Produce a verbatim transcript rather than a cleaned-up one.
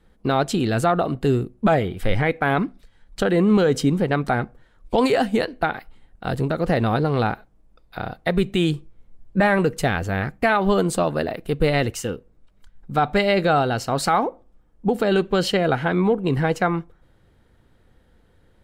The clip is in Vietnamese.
nó chỉ là dao động từ bảy phẩy hai tám cho đến mười chín phẩy năm tám. Có nghĩa hiện tại à, chúng ta có thể nói rằng là à, ép pê tê đang được trả giá cao hơn so với lại cái pê e lịch sử. Và pê e giê là sáu mươi sáu, book value per share là hai mươi mốt nghìn hai trăm